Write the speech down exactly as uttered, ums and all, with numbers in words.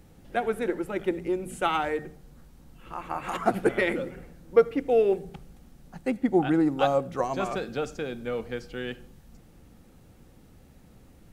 That was it. It was like an inside ha ha ha thing. But people, I think people really I, love I, drama. Just to, just to know history,